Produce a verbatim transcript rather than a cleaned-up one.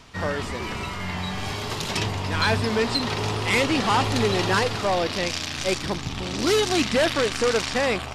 person. Now, as we mentioned, Andy Hoffman in the Nightcrawler tank, a completely different sort of tank.